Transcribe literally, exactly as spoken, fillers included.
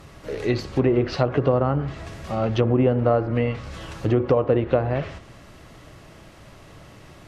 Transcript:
इस पूरे एक साल के दौरान जमहूरी अंदाज में जो एक तौर तरीका है